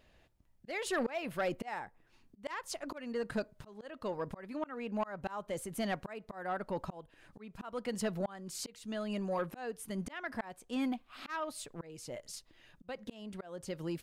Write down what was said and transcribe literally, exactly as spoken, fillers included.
There's your wave right there. That's according to the Cook Political Report. If you want to read more about this, it's in a Breitbart article called Republicans Have Won six million More Votes Than Democrats in House Races, but Gained Relatively